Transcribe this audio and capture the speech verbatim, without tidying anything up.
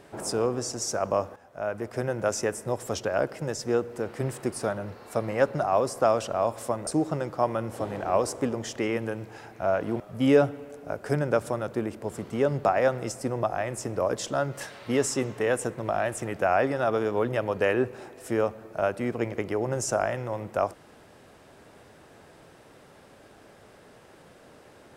Services, aber äh, wir können das jetzt noch verstärken. Es wird äh, künftig zu einem vermehrten Austausch auch von Suchenden kommen, von in Ausbildung stehenden äh, Jungen. Wir äh, können davon natürlich profitieren. Bayern ist die Nummer eins in Deutschland. Wir sind derzeit Nummer eins in Italien, aber wir wollen ja Modell für äh, die übrigen Regionen sein und auch